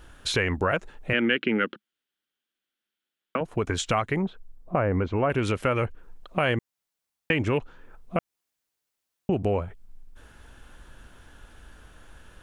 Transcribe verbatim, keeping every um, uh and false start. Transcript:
Same breath, and making the elf with his stockings. I am as light as a feather. I am an angel. I am a schoolboy.